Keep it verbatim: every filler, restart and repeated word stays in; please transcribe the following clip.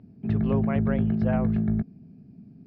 to blow my brains out.